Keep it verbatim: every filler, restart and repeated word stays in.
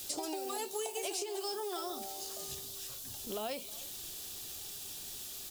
Exchange गरौँ न ल है।